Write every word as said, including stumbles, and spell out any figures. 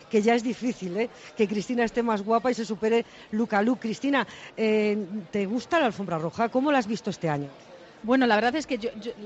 que ya es difícil, ¿eh? Que Cristina esté más guapa y se supere look a look. Cristina, eh, ¿te gusta la alfombra roja? ¿Cómo la has visto este año? Bueno, la verdad es que yo... yo...